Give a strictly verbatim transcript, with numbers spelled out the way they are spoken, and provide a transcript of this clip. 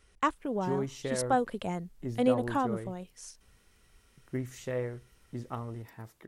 After a while, she spoke again, and in a calmer voice. Grief shared is only half grief.